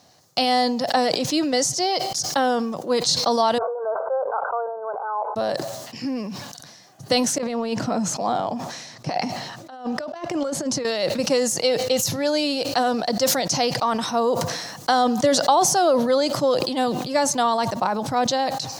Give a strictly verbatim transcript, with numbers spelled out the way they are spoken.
And uh, if you missed it, um, which a lot of you missed it, not calling anyone out, but Thanksgiving week was slow. Okay. Um, go back and listen to it because it, it's really um, a different take on hope. Um, there's also a really cool, you know, you guys know I like the Bible Project.